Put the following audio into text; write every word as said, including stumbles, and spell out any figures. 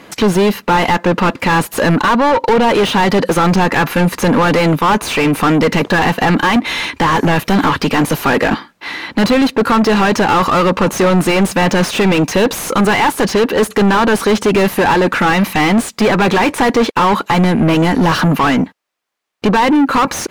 exklusiv bei Apple Podcasts im Abo oder ihr schaltet Sonntag ab fünfzehn Uhr den Wordstream von Detektor F M ein. Da läuft dann auch die ganze Folge. Natürlich bekommt ihr heute auch eure Portion sehenswerter Streaming-Tipps. Unser erster Tipp ist genau das Richtige für alle Crime-Fans, die aber gleichzeitig auch eine Menge lachen wollen. Die beiden Cops